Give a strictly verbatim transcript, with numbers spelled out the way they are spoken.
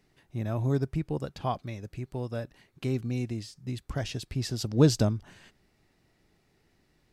You know, who are the people that taught me, the people that gave me these these precious pieces of wisdom?